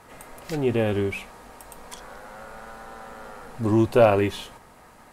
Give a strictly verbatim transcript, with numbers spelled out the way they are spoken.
Mennyire erős. Brutális.